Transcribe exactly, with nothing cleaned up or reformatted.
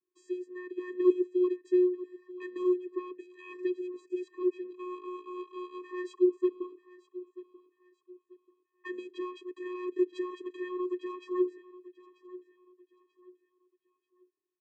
Steve Maddie, I know you're forty-two. I know you probably tired thinking you Steve coaching uh, uh, uh, uh, uh, high school football. High school football. High school football. I need Josh McCown. I pick Josh McCown over Josh Rosen.